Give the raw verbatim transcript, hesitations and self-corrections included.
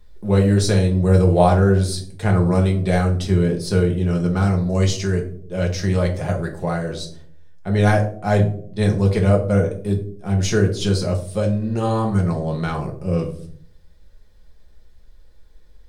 what you're saying, where the water's kind of running down to it. So, you know, the amount of moisture a tree like that requires. I mean, I, I didn't look it up, but it, I'm sure it's just a phenomenal amount of